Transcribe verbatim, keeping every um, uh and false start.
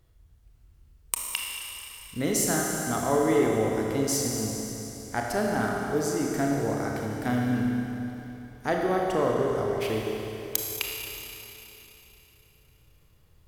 Ne nsa na ɔreyɛ wɔ akansi mu. Ata na ɔdzi kan wɔ akenkan mu. Adwoa tɔɔ do awɔtwe.